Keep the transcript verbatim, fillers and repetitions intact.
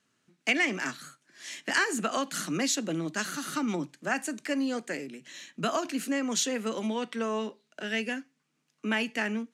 אין להם אח. ואז באות חמש הבנות החכמות והצדקניות האלה, באות לפני משה ואומרות לו, רגע, מה איתנו?